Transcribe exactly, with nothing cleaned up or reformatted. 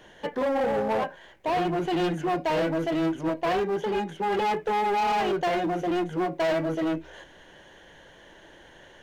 Tijbelselings, tijbelselings, tijbelselings, voor de tooi. Tijbelselings, tijbelselings.